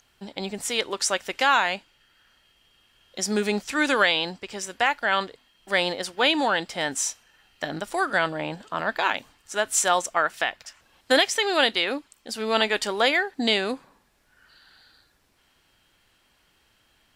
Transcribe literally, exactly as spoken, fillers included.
And you can see it looks like the guy is moving through the rain because the background rain is way more intense than the foreground rain on our guy. So that sells our effect. The next thing we want to do is we want to go to Layer, New,